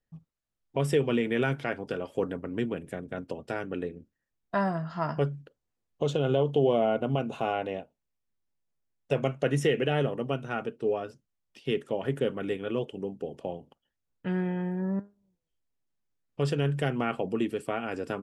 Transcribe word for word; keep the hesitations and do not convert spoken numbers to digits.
เพราะเซลล์มะเร็งในร่างกายของแต่ละคนเนี่ยมันไม่เหมือนกันการต่อต้านมะเร็งอ่าค่ะเพราะเพราะฉะนั้นแล้วตัวน้ำมันทาเนี่ยแต่มันปฏิเสธไม่ได้หรอกน้ำมันทาเป็นตัวเหตุก่อให้เกิดมะเร็งและโรคถุงลมโป่งพอง อืมเพราะฉะนั้นการมาของบุหรี่ไฟฟ้าอาจจะท